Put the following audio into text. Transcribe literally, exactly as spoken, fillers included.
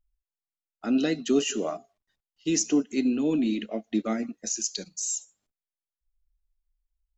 Unlike Joshua, he stood in no need of divine assistance.